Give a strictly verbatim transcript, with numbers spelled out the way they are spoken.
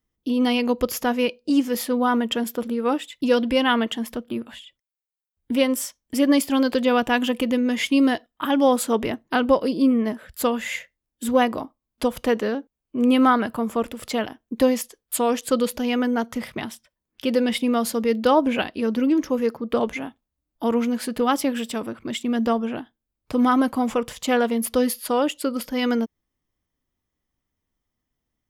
i na jego podstawie i wysyłamy częstotliwość, i odbieramy częstotliwość. Więc z jednej strony to działa tak, że kiedy myślimy albo o sobie, albo o innych coś złego, to wtedy nie mamy komfortu w ciele. I to jest coś, co dostajemy natychmiast. Kiedy myślimy o sobie dobrze i o drugim człowieku dobrze, o różnych sytuacjach życiowych myślimy dobrze, to mamy komfort w ciele, więc to jest coś, co dostajemy natychmiast.